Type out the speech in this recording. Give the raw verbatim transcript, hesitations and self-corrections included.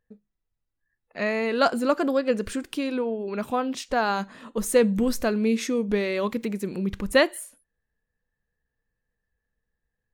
אה, לא, זה לא כדורגל, זה פשוט כאילו, נכון שאתה עושה בוסט על מישהו ברוקט ליג, הוא מתפוצץ?